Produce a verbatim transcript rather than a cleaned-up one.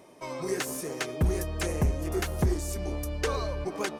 Mouya c'est, mouya t'es, y'avait fait c'est moi. Mon pas